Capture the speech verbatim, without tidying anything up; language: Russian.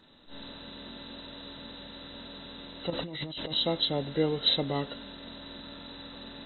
как нужно спасаться от белых собак.